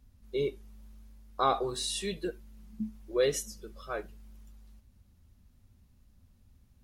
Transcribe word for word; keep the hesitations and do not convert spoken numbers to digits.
et à au sud-ouest de Prague.